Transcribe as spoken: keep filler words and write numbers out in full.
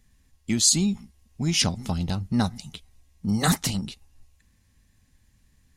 You see, we shall find out nothing. Nothing!